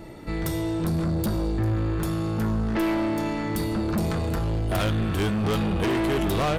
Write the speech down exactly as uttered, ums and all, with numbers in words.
And in the naked light